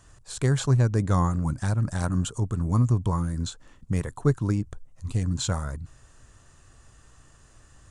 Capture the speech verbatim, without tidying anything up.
Scarcely had they gone when Adam Adams opened one of the blinds, made a quick leap, and came inside.